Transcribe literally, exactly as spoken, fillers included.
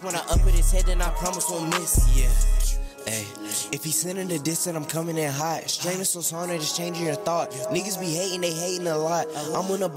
When I up at his head, then I promise won't miss. Yeah. Ay, if he's sending the diss, then I'm coming in hot. Straightness so hard, it's changing your thought. Niggas be hating, they hating a lot. I'm on a